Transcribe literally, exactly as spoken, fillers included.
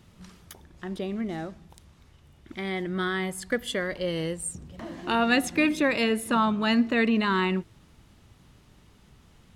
I'm Jane Renaud, and my scripture is uh, my scripture is Psalm one thirty-nine.